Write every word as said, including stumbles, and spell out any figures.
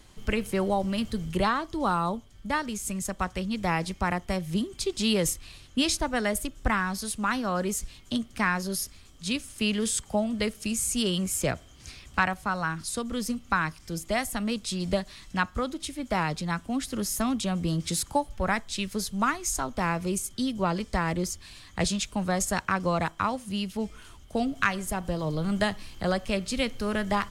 prevê o aumento gradual da licença paternidade para até vinte dias e estabelece prazos maiores em casos de filhos com deficiência. Para falar sobre os impactos dessa medida na produtividade e na construção de ambientes corporativos mais saudáveis e igualitários, a gente conversa agora ao vivo com a Isabela Holanda, ela que é diretora da